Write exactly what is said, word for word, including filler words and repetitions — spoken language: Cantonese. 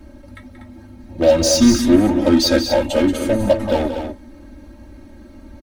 黃師傅去石塘咀豐物道